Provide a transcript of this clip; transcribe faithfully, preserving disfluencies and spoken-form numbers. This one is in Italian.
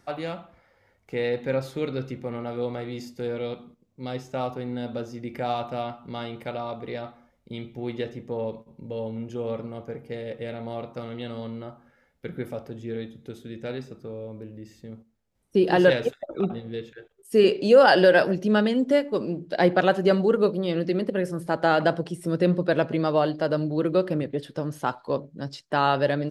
Italia, che per assurdo tipo non avevo mai visto, ero mai stato in Basilicata, mai in Calabria, in Puglia tipo boh, un giorno perché era morta una mia nonna, per cui ho fatto il giro di tutto il sud Italia, è stato bellissimo. Sì, Tu sei allora, al sud Italia invece? sì, io allora ultimamente co- hai parlato di Amburgo, quindi mi è venuto in mente perché sono stata da pochissimo tempo per la prima volta ad Amburgo, che mi è piaciuta un sacco, una città veramente